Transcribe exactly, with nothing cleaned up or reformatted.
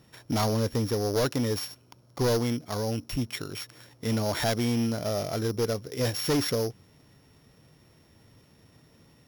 Now, one of the things that we're working is growing our own teachers, you know, having uh, a little bit of say-so